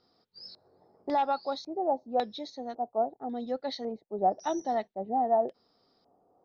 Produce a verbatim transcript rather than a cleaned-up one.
L'evacuació de les llotges serà d'acord amb allò que s'ha disposat amb caràcter general.